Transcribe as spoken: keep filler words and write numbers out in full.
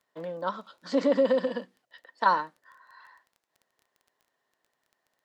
หนึ่งเนาะ ค่ะ